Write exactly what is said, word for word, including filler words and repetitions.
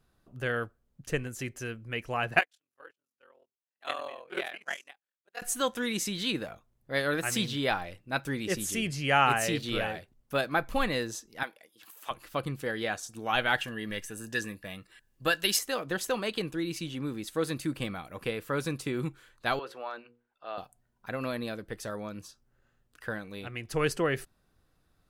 their tendency to make live action versions of their old oh yeah movies. Right now, but that's still three D C G though, right? Or that's I C G I, mean, not three D C G. It's C G I. It's C G I. But, but my point is, I'm fuck, fucking fair. Yes, live action remakes. That's a Disney thing. But they still they're still making three D C G movies. Frozen two came out. Okay, Frozen two. That was one. Uh, I don't know any other Pixar ones currently. I mean, Toy Story